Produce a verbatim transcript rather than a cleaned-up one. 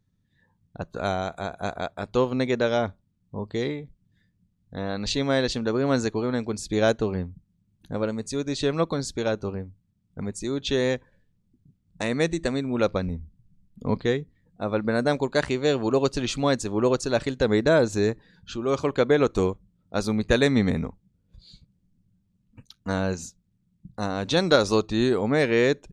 הטוב נגד הרע, אוקיי? האנשים האלה שמדברים על זה קוראים להם קונספירטורים. אבל המציאות היא שהם לא קונספירטורים. המציאות שהאמת היא תמיד מול הפנים, אוקיי? אבל בן אדם כל כך עיוור והוא לא רוצה לשמוע את זה והוא לא רוצה להכיל את המידע הזה, שהוא לא יכול לקבל אותו, אז הוא מתעלם ממנו. אז האג'נדה הזאת אומרת